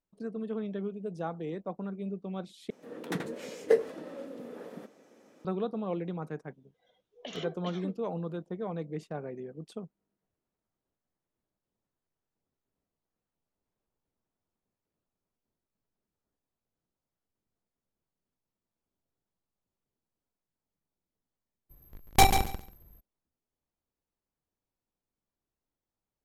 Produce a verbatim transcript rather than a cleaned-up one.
তুমি যখন ইন্টারভিউ দিতে যাবে তখন আর কিন্তু তোমার কথাগুলো তোমার অলরেডি মাথায় থাকবে, এটা তোমাকে কিন্তু অন্যদের থেকে অনেক বেশি আগায় দিবে, বুঝছো?